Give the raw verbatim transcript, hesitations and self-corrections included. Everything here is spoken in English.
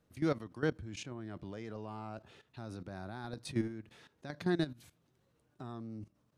If you have a grip who's showing up late a lot, has a bad attitude, that kind of um,